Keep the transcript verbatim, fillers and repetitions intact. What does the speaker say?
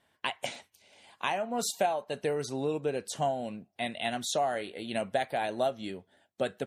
I I almost felt that there was a little bit of tone, and, and I'm sorry, you know, Becca, I love you, but the